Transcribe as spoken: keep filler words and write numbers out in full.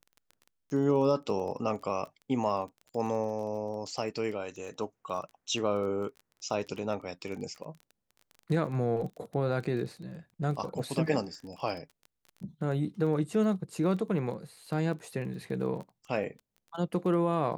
重要だと、なんか、今、このサイト以外でどっか違うサイトでなんかやってるんですか？いや、もう、ここだけですね。なんあ、かおここすすめ。だけなんですね。はい。なんかいでも一応なんか違うところにもサインアップしてるんですけど、はい。あのところは